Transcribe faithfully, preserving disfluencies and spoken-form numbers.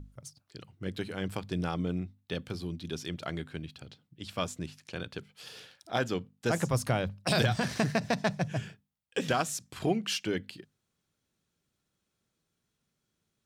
Fast. Genau. Merkt euch einfach den Namen der Person, die das eben angekündigt hat. Ich war es nicht, kleiner Tipp. Also, das, danke, Pascal. Ja. Das Prunkstück